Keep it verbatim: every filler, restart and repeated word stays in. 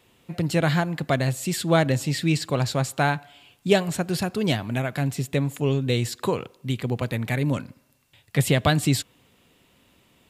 pencerahan kepada siswa dan siswi sekolah swasta yang satu-satunya menerapkan sistem full day school di Kabupaten Karimun. Kesiapan siswa